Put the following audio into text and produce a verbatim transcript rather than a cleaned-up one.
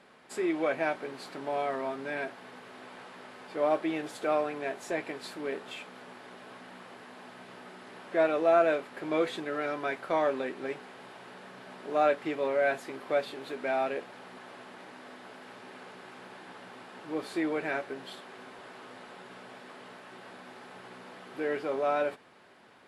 See what happens tomorrow on that. So I'll be installing that second switch. Got a lot of commotion around my car lately. A lot of people are asking questions about it. We'll see what happens. There's a lot of